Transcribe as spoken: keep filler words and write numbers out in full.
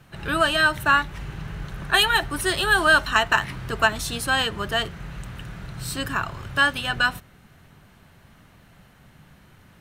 如果要发啊，因为不是因为我有排版的关系，所以我在思考到底要不要。